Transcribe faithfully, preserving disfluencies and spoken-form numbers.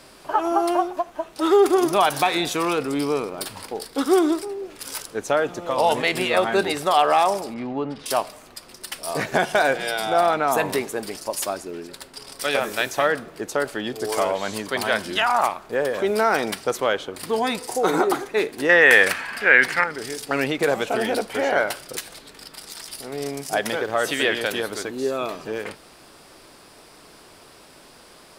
No, I buy insurance at the river. I hope. It's hard to call. Oh, maybe Elton is not around. You wouldn't jump. Uh, yeah. No, no. Same thing, same thing. Pot size already. Oh yeah, it's hard. It's hard for you to call when he's Queen behind nine. you. Yeah. yeah, yeah. Queen nine. That's why I should. The way you call it. Yeah. Yeah, you're trying to hit. I mean, he could have a three. Hit a pair. Sure, I mean, I'd make it hard for you if you have a six. Yeah. yeah.